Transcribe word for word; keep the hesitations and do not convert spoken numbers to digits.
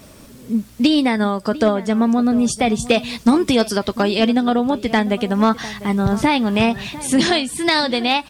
リーナのことを邪魔者にしたりして、なんてやつだとかやりながら思ってたんだけども、あの、最後ね、すごい素直でね、